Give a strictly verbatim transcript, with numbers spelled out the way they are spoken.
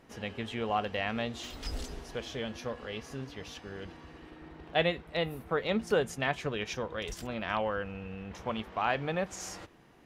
and it gives you a lot of damage, especially on short races, you're screwed. And it and for IMSA, it's naturally a short race, only an hour and twenty-five minutes.